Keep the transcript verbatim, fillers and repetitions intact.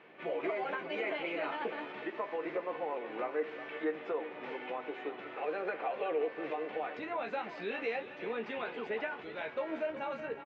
某咧你也可以啦。你法国你刚刚看有人在演奏，你们哇这顺，好像在烤俄罗斯方块。今天晚上十点，请问今晚住谁家？住在东森超市。